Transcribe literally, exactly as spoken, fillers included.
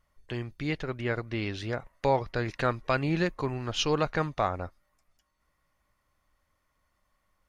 In pietra di ardesia porta il campanile con una sola campana.